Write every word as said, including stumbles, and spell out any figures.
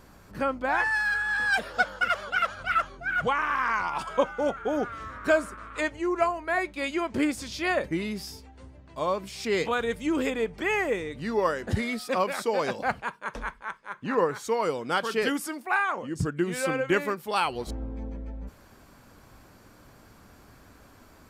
come back. Wow. Because if you don't make it, you a piece of shit. Piece of shit. But if you hit it big, you are a piece of soil. You are soil, not producing shit. Producing flowers. You produce you know some different mean? flowers.